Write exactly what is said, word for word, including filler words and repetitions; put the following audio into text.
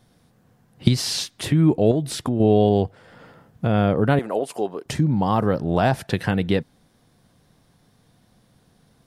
He's too old school, uh, or not even old school, but too moderate left to kind of get